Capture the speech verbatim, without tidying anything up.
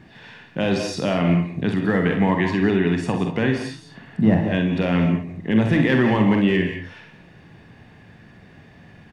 as um, as we grow a bit more, gives you really, really solid base. Yeah. And um, and I think everyone, when you